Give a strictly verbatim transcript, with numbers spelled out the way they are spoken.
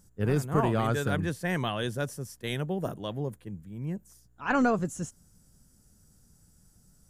It is know. pretty I mean, awesome. I'm just saying, Molly, is that sustainable, that level of convenience? I don't know if it's sustainable.